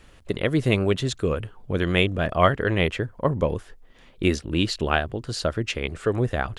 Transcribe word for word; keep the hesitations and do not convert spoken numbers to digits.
then everything which is good, whether made by art or nature, or both, is least liable to suffer change from without,